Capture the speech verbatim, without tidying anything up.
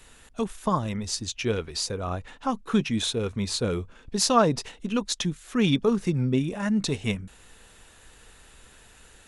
"Oh, fie, Missus Jervis," said I. "How could you serve me so? Besides, it looks too free both in me and to him."